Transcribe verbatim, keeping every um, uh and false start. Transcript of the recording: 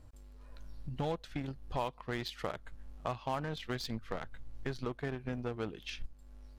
Northfield Park Race Track, a harness racing track, is located in the village.